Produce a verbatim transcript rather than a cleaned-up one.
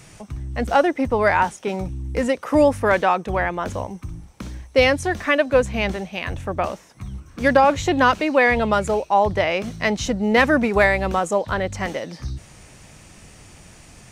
And other people were asking, is it cruel for a dog to wear a muzzle? The answer kind of goes hand in hand for both. Your dog should not be wearing a muzzle all day and should never be wearing a muzzle unattended.